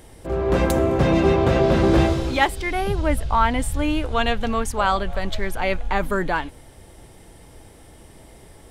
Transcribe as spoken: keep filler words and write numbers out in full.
Yesterday was honestly one of the most wild adventures I have ever done.